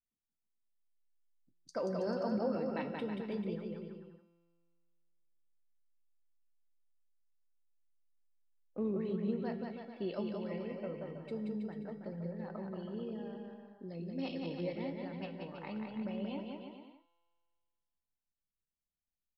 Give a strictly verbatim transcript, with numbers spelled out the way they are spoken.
Cậu nhớ ông bố của bạn Trung tên gì không? Ừ, hình như vậy. Thì ông bố đấy ở bản Trung bản gốc tớ nhớ là ông ấy ờ, lấy mẹ của Việt á, là mẹ của anh anh bé á.